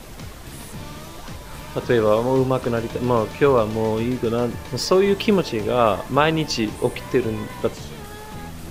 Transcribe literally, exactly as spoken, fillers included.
例えばもう上手くなりたい、まあ今日はもういいかな、そういう気持ちが毎日起きてるんだ